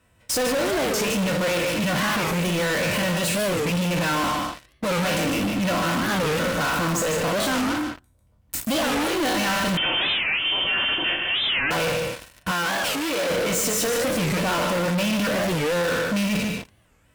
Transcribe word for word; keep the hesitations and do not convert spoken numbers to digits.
So I was really like taking a break, you know, halfway through the year and kind of just really thinking about what am I doing, you know, on how the different platforms that I publish on. The other thing that happened uh, period is to start to think about the remainder of the year, maybe